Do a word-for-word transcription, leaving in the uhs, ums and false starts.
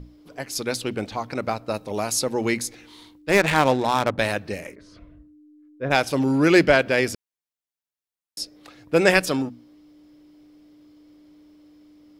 Exodus, we've been talking about that the last several weeks, they had had a lot of bad days. They had some really bad days. Then they had some